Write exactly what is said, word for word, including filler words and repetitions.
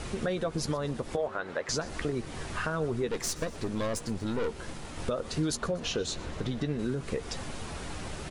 It made up his mind beforehand exactly how he had expected Marsden to look, but he was conscious that he didn't look it.